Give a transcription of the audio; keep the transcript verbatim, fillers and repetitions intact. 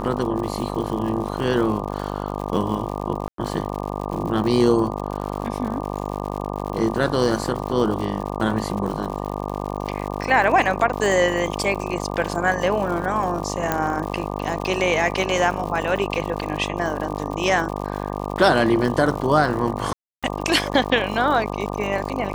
rato con mis hijos o mi mujer o, o, o no sé, un amigo. Uh-huh. eh, trato de hacer todo lo que para mí es importante. Claro, bueno, parte de, del checklist personal de uno, ¿no? O sea, que, a qué le a qué le damos valor y qué es lo que nos llena durante el día. Claro, alimentar tu alma un poco. Claro, ¿no? Que, que al fin y al